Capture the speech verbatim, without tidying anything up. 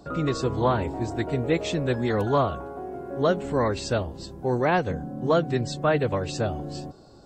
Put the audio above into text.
Happiness of life is the conviction that we are loved. Loved for ourselves, or rather, loved in spite of ourselves.